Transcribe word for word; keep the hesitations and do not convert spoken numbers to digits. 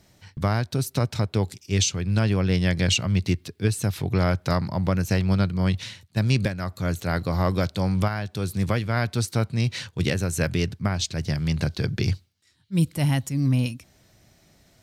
változtathatok, és hogy nagyon lényeges, amit itt összefoglaltam abban az egy mondatban, hogy te miben akarsz, drága hallgatom, változni, vagy változtatni, hogy ez az ebéd más legyen, mint a többi. Mit tehetünk még?